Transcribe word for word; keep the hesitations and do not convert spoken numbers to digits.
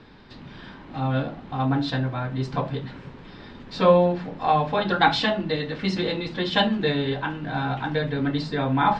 uh, uh, mention about this topic. So uh, for introduction, the, the fishery administration, the un, uh, under the Ministry of Mouth,